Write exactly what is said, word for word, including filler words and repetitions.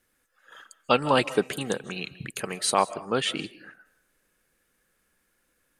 Unlike the peanut meat becoming soft and mushy.